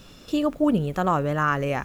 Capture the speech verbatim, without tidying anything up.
พี่ก็พูดอย่างนี้ตลอดเวลาเลยอะ